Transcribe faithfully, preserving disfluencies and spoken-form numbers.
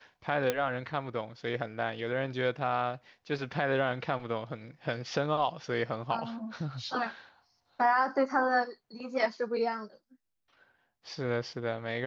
拍的让人看不懂，所以很烂；有的人觉得他就是拍的让人看不懂，很很深奥，所以很好。嗯，是的，大家对他的理解是不一样的。是的，是的，每个